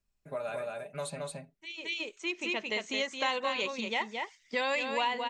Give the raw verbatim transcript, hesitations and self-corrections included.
recordar, ¿eh? No sé, no sé. Sí, sí, fíjate, sí está algo viejilla. Yo igual